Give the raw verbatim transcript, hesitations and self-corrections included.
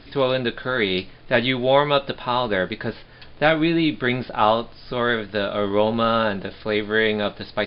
throw in the curry, that you warm up the powder, because that really brings out sort of the aroma and the flavoring of the spicy